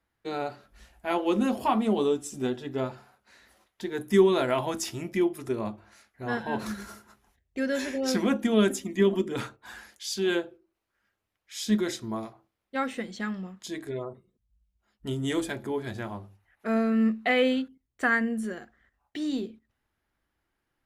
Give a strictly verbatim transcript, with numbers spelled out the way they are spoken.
呃，哎，我那画面我都记得，这个这个丢了，然后情丢不得，然后 嗯嗯嗯，丢的是什个么丢了情丢不得，是是个什么？要选项吗？这个你你有选给我选项好了。嗯，A 簪子，B